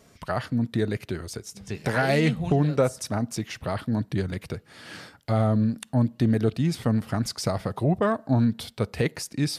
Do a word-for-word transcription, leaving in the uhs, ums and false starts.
Sprachen und Dialekte übersetzt. dreihundertzwanzig Sprachen und Dialekte. Ähm, und die Melodie ist von Franz Xaver Gruber und der Text ist